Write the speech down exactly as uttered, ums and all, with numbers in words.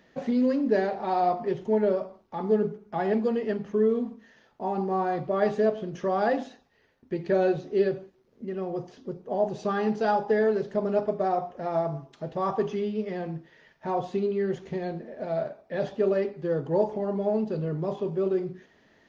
feeling that uh, it's going to, I'm going to, I am going to improve on my biceps and tris, because if, you know, with, with all the science out there that's coming up about um, autophagy and how seniors can uh, escalate their growth hormones and their muscle building